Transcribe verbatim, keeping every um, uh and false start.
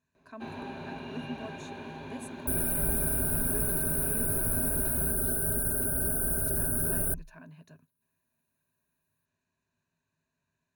Kampf von einer Rübenwatch, dessen Kompetenzen dann wirklich gefehlt. Ich finde nicht, dass die S P D sich da einen Gefallen getan hätte.